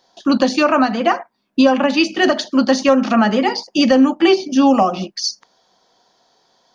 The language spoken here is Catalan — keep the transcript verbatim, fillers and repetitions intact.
explotació ramadera i el Registre d'Explotacions Ramaderes i de Nuclis Zoològics.